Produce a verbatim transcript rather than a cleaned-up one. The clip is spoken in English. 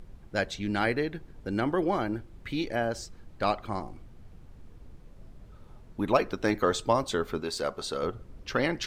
That's United, the number one, P S dot com. We'd like to thank our sponsor for this episode, Tran